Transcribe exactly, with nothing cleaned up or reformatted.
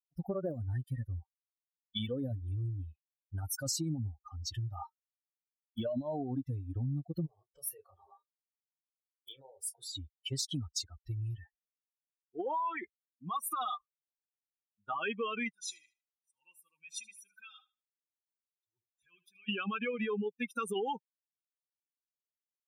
ところではないけれど、色や匂いに懐かしいものを感じるんだ。山を降りていろんなことがあったせいかな。今は少し景色が違って見える。おーい、マスター。だいぶ歩いたし、そろそろ飯にするか。とっておきの山料理を持ってきたぞ。